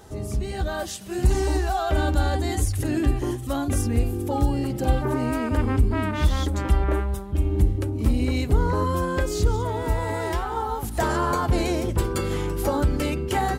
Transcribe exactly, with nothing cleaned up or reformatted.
Es mir ein Spür, aber das Gefühl, wenn's mich voll erwischt. Ich war schon auf der Weg von dicken